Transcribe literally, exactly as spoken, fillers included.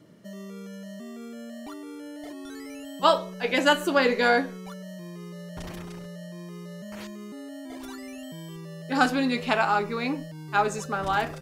Well, I guess that's the way to go. Your husband and your cat are arguing. How is this my life?